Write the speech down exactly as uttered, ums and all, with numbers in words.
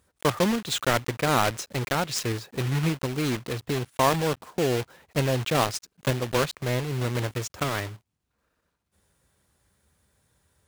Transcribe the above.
for Homer described the gods and goddesses in whom he believed as being far more cruel and unjust than the worst men and women of his time.